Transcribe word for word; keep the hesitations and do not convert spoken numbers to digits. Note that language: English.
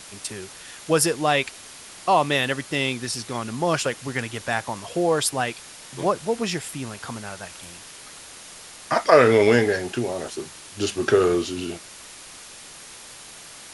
to? Was it like, oh man, everything, this is going to mush, like we're going to get back on the horse? Like, what what was your feeling coming out of that game? I thought it was going to win game two, honestly, just because